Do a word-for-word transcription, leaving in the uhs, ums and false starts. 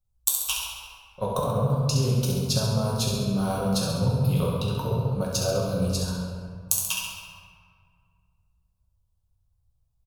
Okono tye i kin cam ma col maro camo i odiko macalo angica.